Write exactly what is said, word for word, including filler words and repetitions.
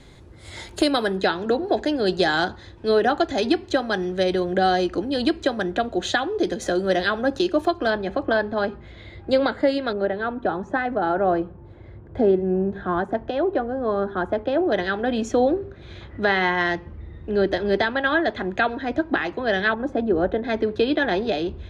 Khi mà mình chọn đúng một cái người vợ, người đó có thể giúp cho mình về đường đời cũng như giúp cho mình trong cuộc sống, thì thực sự người đàn ông đó chỉ có phất lên và phất lên thôi. Nhưng mà khi mà người đàn ông chọn sai vợ rồi thì họ sẽ kéo cho cái người họ sẽ kéo người đàn ông đó đi xuống. Và người ta người ta mới nói là thành công hay thất bại của người đàn ông nó sẽ dựa trên hai tiêu chí đó là như vậy.